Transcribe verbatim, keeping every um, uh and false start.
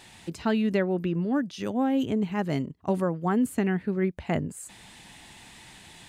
I tell you, there will be more joy in heaven over one sinner who repents